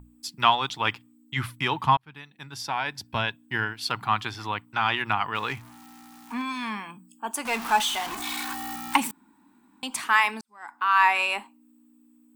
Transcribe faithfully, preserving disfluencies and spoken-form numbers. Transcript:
knowledge, like you feel confident in the sides, but your subconscious is like, nah, you're not really? Mm, that's a good question. I feel like times where I